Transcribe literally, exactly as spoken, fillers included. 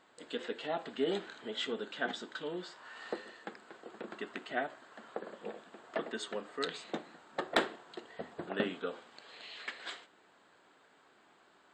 Get the cap again, make sure the caps are closed. Get the cap, put this one first, and there you go.